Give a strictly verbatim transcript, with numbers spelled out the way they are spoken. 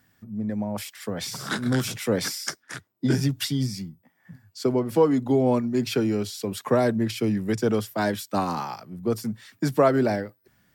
Minimal stress. No stress. Easy peasy. So, but before we go on, make sure you're subscribed. Make sure you've rated us five star. We've gotten, this is probably like